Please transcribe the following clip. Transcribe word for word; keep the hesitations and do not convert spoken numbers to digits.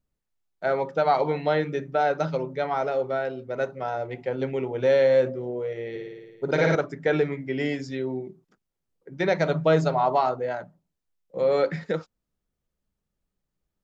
آه، مجتمع اوبن مايندد بقى، دخلوا الجامعة لقوا بقى البنات مع بيكلموا الولاد و... والدكاترة بتتكلم انجليزي، والدنيا كانت بايظة مع بعض يعني. و...